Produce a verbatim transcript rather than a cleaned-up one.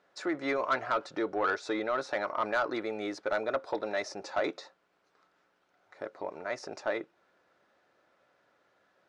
Let's review on how to do a border. So you notice I'm, I'm not leaving these, but I'm going to pull them nice and tight. Okay, pull them nice and tight.